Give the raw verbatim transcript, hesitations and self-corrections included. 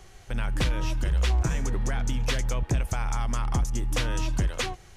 but not cuss. I ain't with the rap beef Draco, pedophile, all my ops get touched.